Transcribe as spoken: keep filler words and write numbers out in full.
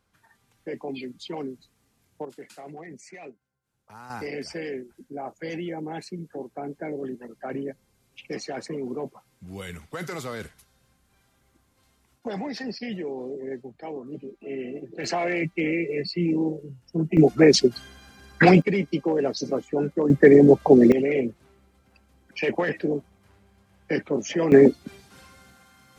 de convenciones, porque estamos en Cial, ah, que es eh, la feria más importante agroalimentaria que se hace en Europa. Bueno, cuéntenos a ver. Pues muy sencillo, eh, Gustavo. Mire, eh, usted sabe que he sido en los últimos meses muy crítico de la situación que hoy tenemos con el E L N. Secuestros, extorsiones,